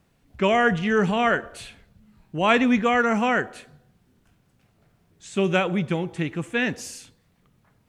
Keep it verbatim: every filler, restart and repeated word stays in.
Guard your heart. Why do we guard our heart? So that we don't take offense.